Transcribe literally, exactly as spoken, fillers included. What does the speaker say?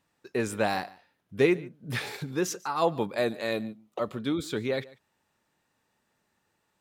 is that they this album and and our producer, he actually